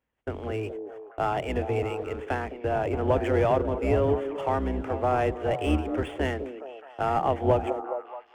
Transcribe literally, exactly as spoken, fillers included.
constantly uh, innovating. In fact, uh, you know, luxury automobiles, Harman provides uh, eighty percent uh, of luxury